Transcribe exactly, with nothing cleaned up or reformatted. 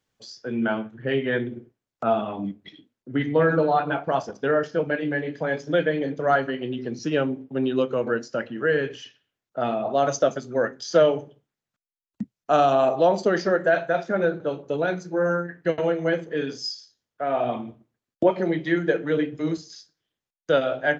in Mount Hagen. Um, we've learned a lot in that process. There are still many, many plants living and thriving, and you can see them when you look over at Stuckey Ridge. Uh, a lot of stuff has worked. So uh, long story short, that that's kind of the, the lens we're going with is um, what can we do that really boosts the